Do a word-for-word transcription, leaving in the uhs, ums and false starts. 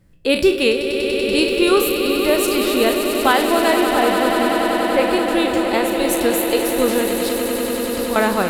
এটিকে diffuse interstitial pulmonary fibrosis secondary to asbestos exposure হিসেবে করা হয়।